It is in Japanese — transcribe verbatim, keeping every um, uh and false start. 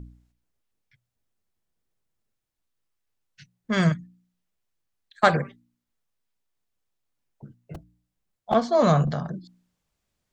うん。春。あ、そうなんだ。